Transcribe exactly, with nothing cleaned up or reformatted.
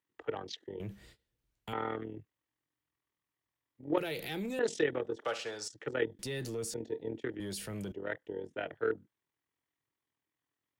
put on screen. Um, what I am going to say about this question is, because I did listen to interviews from the director, is that her